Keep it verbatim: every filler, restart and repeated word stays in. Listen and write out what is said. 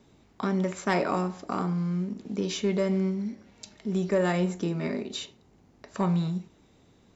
on the side of um they shouldn't legalize gay marriage for me.